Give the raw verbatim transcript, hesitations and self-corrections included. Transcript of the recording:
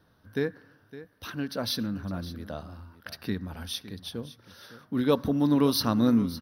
때 판을 짜시는 하나님이다. 그렇게 말할 수 있겠죠. 우리가 본문으로 삼은